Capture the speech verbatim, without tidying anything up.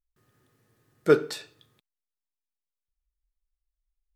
put